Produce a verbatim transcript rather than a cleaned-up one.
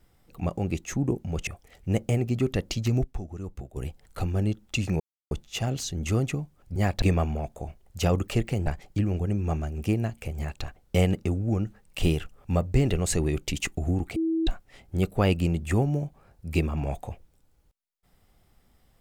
ma onge chudo mocho. Ne en gi jotatije mopogore opogore kama ne ting'o Charles Njonjo Nyata gi mamoko. Jaod ker Kenya iluongo ni Mama Ngina Kenyatta, en e wuon ker ma bende noseweyo tich Uhuru Kenyatta. Nyikwaye gin Jomo gi mamoko.